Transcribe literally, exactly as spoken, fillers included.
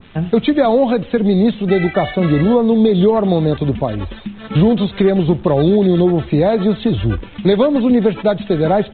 Eu tive a honra de ser ministro da Educação de Lula no melhor momento do país. Juntos criamos o ProUni, o Novo Fies e o SISU. Levamos universidades federais